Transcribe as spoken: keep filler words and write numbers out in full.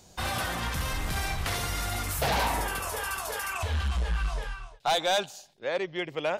Hi girls, very beautiful.